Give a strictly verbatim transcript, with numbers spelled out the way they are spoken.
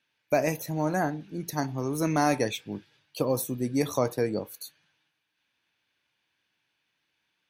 و احتمالاً این تنها روز مرگش بود که آسودگی خاطر یافت.